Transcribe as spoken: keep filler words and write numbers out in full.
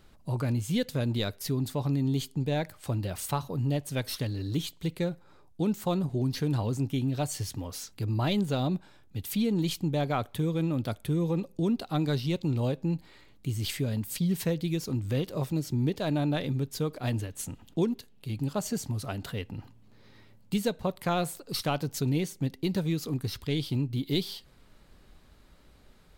Organisiert werden die Aktionswochen in Lichtenberg von der Fach- und Netzwerkstelle Lichtblicke und von Hohenschönhausen gegen Rassismus. Gemeinsam mit vielen Lichtenberger Akteurinnen und Akteuren und engagierten Leuten, die sich für ein vielfältiges und weltoffenes Miteinander im Bezirk einsetzen und gegen Rassismus eintreten. Dieser Podcast startet zunächst mit Interviews und Gesprächen, die ich,